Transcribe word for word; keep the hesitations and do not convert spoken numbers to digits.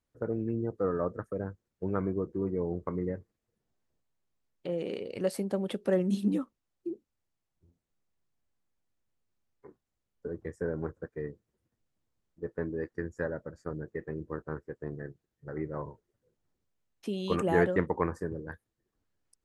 fuera un niño, pero la otra fuera un amigo tuyo o un familiar. Eh, lo siento mucho por el niño. Pero que se demuestra que depende de quién sea la persona, qué tan importancia tenga en la vida o Sí, cono- lleve claro. tiempo conociéndola.